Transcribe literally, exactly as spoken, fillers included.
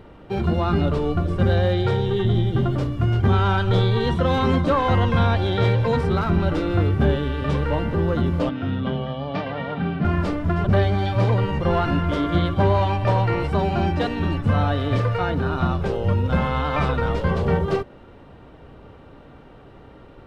ខ្វាំងរូបស្រីម៉ានីស្រងចរណាអេអូស្លាមឬអីបងព្រួយគាត់ឡងម្ដេចអូនព្រាន់ពីបងបងសុំចិនខ្សែហើយណាអូនណាណាអូ